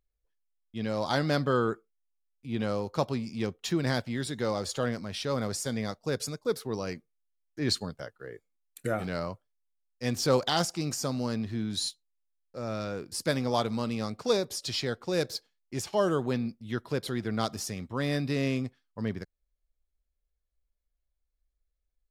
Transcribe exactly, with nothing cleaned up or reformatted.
You know, I remember, you know, a couple, you know, two and a half years ago, I was starting up my show and I was sending out clips, and the clips were like, they just weren't that great. Yeah. You know, and so asking someone who's uh, spending a lot of money on clips to share clips is harder when your clips are either not the same branding, or maybe the